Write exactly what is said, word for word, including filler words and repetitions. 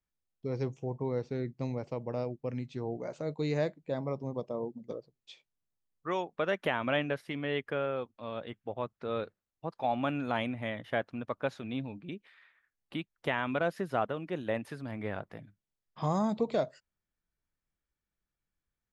तो ऐसे फोटो ऐसे एकदम वैसा बड़ा ऊपर नीचे होगा, ऐसा कोई है कैमरा तुम्हें पता हो, मतलब ऐसा कुछ? ब्रो पता है कैमरा इंडस्ट्री में एक अ, एक बहुत अ, बहुत कॉमन लाइन है, शायद तुमने पक्का सुनी होगी, कि कैमरा से ज्यादा उनके लेंसेज महंगे आते हैं। हाँ तो क्या।